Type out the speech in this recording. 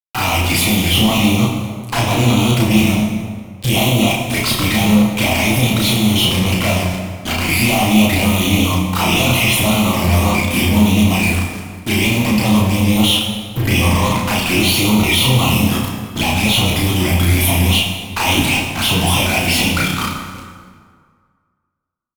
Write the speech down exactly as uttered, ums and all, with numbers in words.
Ay, que sí, es un marido, al marido no lo tuvieron, y a ella le explicaron que a raíz del episodio del supermercado, la policía había tirado de hielo, había registrado el ordenador y el móvil del marido, y habían encontrado vídeos del horror al que este hombre, su marido, la había sometido durante diez años a ella, a su mujer, a Vicente.